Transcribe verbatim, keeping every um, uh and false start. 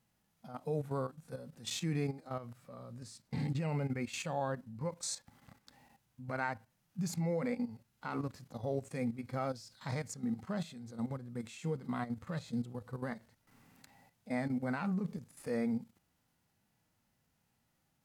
uh, over the, the shooting of uh, this gentleman, Rayshard Brooks. But I, this morning, I looked at the whole thing because I had some impressions, and I wanted to make sure that my impressions were correct. And when I looked at the thing,